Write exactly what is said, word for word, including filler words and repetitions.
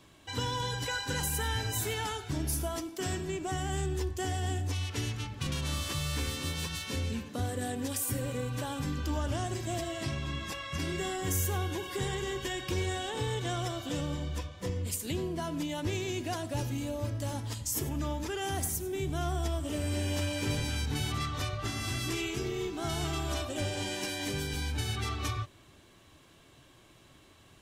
Poca presencia constante en mi mente, y para no hacer tanto alarde de esa mujer de quien hablo, es linda mi amiga gaviota, su nombre es mi madre. Mi madre.